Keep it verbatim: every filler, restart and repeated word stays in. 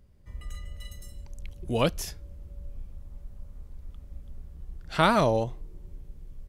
What? How?